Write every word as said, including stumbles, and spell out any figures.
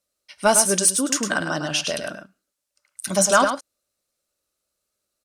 Was würdest du tun an meiner Stelle? Was glaubst